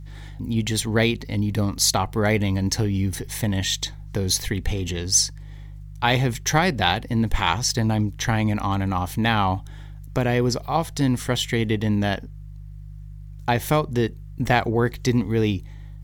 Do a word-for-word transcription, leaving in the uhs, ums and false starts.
You just write and you don't stop writing until you've finished those three pages. I have tried that in the past, and I'm trying it on and off now, but I was often frustrated in that I felt that that work didn't really